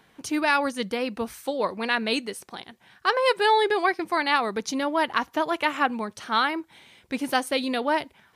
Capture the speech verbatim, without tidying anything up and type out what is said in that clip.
two hours a day before when I made this plan. I may have been only been working for an hour, but you know what? I felt like I had more time because I said, you know what?